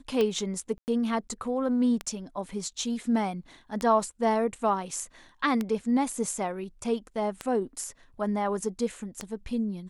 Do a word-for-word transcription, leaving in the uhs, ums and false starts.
occasions the king had to call a meeting of his chief men and ask their advice, and, if necessary, take their votes when there was a difference of opinion.